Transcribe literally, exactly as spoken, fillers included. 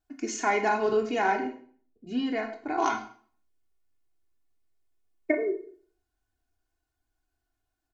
que sai da rodoviária direto para lá.